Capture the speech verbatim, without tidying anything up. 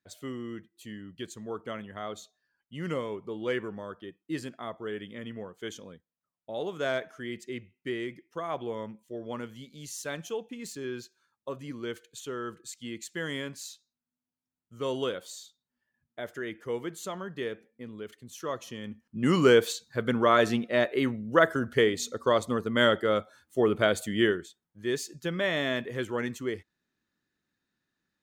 food to get some work done in your house, you know the labor market isn't operating any more efficiently. All of that creates a big problem for one of the essential pieces of the lift-served ski experience, the lifts. After a COVID summer dip in lift construction, new lifts have been rising at a record pace across North America for the past two years. This demand has run into a